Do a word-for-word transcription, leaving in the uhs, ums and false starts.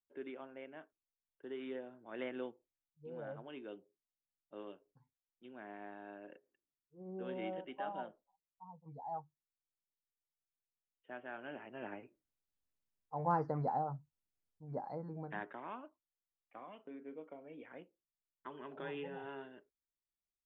tôi đi online á, tôi đi uh, mọi land luôn, nhưng mà không có đi gần. Ừ, nhưng mà tôi thì thích đi tớp hơn. Có hay xem giải không? Sao sao nói lại nói lại. Ông có hay xem giải không? Giải liên minh. À có, có tôi tôi có coi mấy giải. Ông ông coi uh,